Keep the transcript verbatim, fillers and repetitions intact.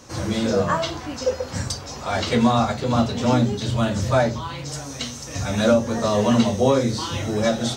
I mean, uh, I came out. I came out the joint, just wanted to fight. I met up with uh, one of my boys who happens